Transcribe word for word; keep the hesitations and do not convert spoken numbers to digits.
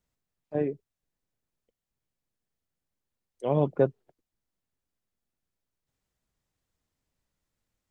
ايوه. اه بجد.